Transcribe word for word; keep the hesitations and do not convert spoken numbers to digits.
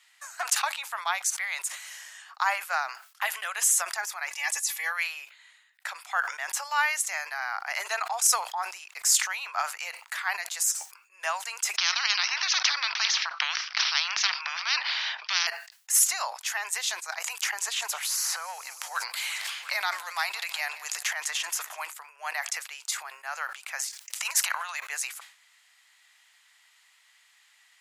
I'm talking from my experience. I've um I've noticed sometimes when I dance, it's very compartmentalized, and uh, and then also on the extreme of it kind of just melding together. And I think there's a time and place for both kinds of movement, but still, transitions, I think transitions are so important. And I'm reminded again with the transitions of going from one activity to another, because things get really busy for